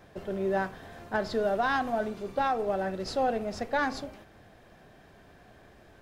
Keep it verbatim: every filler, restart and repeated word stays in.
Oportunidad al ciudadano, al imputado o al agresor en ese caso,